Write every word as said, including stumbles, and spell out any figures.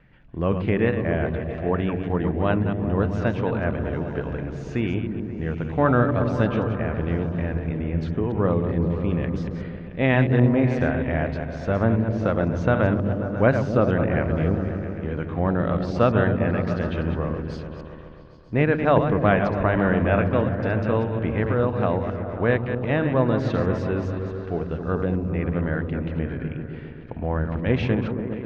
Located at forty forty-one North Central Avenue, Building C, near the corner of Central Avenue and Indian School Road in Phoenix, and in Mesa at seven seventy-seven West Southern Avenue, near the corner of Southern and Extension Roads. Native Health provides primary medical, dental, behavioral health, W I C, and wellness services for the urban Native American community. For more information,